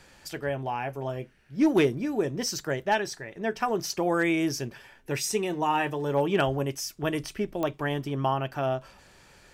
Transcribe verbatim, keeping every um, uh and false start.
Instagram Live are like, you win, you win, this is great, that is great. And they're telling stories and they're singing live a little, you know, when it's when it's people like Brandy and Monica